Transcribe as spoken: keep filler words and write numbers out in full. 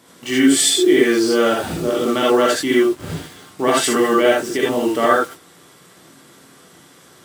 Juice is uh, the, the Metal Rescue Russia River bath. It's getting a little dark.